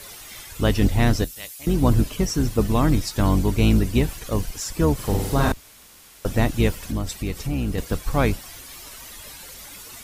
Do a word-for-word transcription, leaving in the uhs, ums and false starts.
Legend has it that anyone who kisses the Blarney Stone will gain the gift of skillful flattery, but that gift must be attained at the price